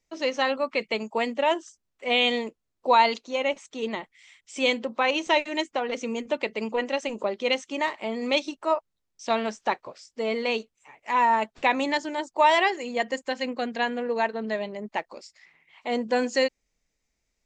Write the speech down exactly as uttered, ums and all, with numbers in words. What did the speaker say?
es algo que te encuentras en cualquier esquina. Si en tu país hay un establecimiento que te encuentras en cualquier esquina, en México son los tacos, de ley. Ah, caminas unas cuadras y ya te estás encontrando un lugar donde venden tacos. Entonces,